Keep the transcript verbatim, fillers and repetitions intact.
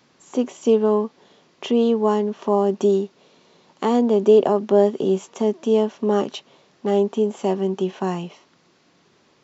six Zero three one four D and The Date of birth IS thirtieth March nineteen seventy five